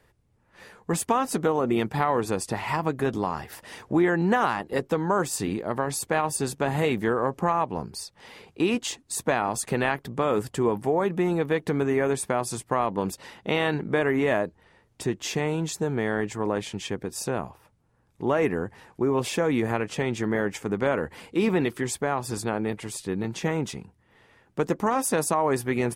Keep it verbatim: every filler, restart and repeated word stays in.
Responsibility empowers us to have a good life. We are not at the mercy of our spouse's behavior or problems. Each spouse can act both to avoid being a victim of the other spouse's problems and, better yet, to change the marriage relationship itself. Later, we will show you how to change your marriage for the better, even if your spouse is not interested in changing. But the process always begins